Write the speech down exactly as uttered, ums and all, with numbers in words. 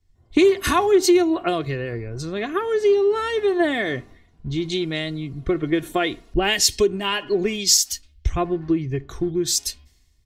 He, how is he alive? Okay, there he goes. Like, how is he alive in there? G G, man. You put up a good fight. Last but not least, probably the coolest